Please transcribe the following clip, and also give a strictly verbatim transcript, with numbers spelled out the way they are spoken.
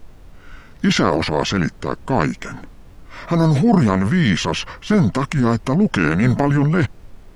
Isä osaa selittää kaiken. Hän on hurjan viisas sen takia, että lukee niin paljon lehtiä.